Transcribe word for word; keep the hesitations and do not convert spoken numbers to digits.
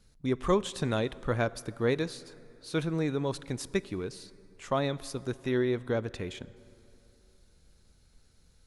We approach tonight perhaps the greatest, certainly the most conspicuous, triumphs of the theory of gravitation.